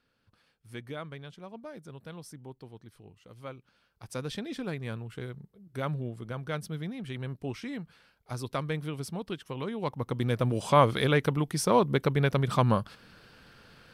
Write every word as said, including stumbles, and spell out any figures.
וגם בעניין של הר הבית, זה נותן לו סיבות טובות לפרוש. אבל הצד השני של העניין הוא שגם הוא וגם גנץ מבינים שאם הם פורשים, אז אותם בן גביר וסמוטריץ' כבר לא יהיו רק בקבינט המורחב, אלא יקבלו כיסאות בקבינט המלחמה.